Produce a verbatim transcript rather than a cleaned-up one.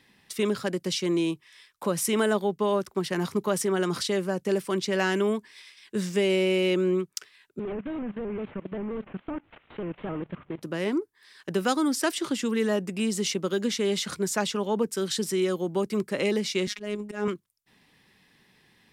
עוטפים אחד את השני, כועסים על הרובוט, כמו שאנחנו כועסים על המחשב והטלפון שלנו, ו... מעבר לזה יש הרבה מאוד שפות שאפשר לתכנת בהם. הדבר הנוסף שחשוב לי להדגיש זה שברגע שיש הכנסה של רובוט, צריך שזה יהיה רובוטים כאלה שיש להם גם